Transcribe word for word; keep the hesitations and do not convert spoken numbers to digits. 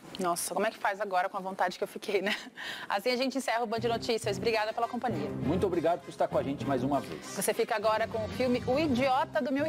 Nossa, como é que faz agora com a vontade que eu fiquei, né? Assim a gente encerra o Band Notícias. Obrigada pela companhia. Muito obrigado por estar com a gente mais uma vez. Você fica agora com o filme O Idiota do Meu